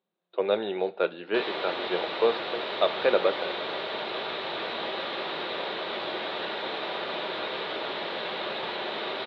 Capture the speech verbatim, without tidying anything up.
Ton ami Montalivet est arrivé en poste après la bataille.